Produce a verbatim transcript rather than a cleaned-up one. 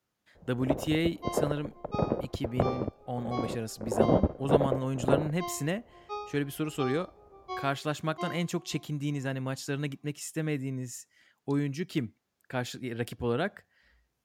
W T A sanırım iki bin on on beş arası bir zaman. O zamanın oyuncularının hepsine şöyle bir soru soruyor. Karşılaşmaktan en çok çekindiğiniz, hani maçlarına gitmek istemediğiniz oyuncu kim? Karşı rakip olarak.